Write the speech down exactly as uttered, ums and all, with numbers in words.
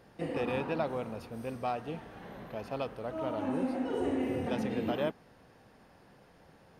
Interés de la Gobernación del Valle, en cabeza de la doctora Clara Luz, la secretaria de